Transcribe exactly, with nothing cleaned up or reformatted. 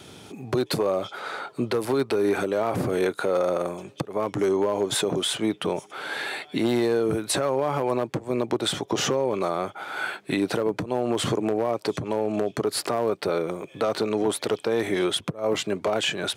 битва Давида і Голіафа, яка приваблює увагу всього світу. І ця увага, вона повинна бути сфокусована, і треба по-новому сформувати, по-новому представити, дати нову стратегію, справжнє бачення,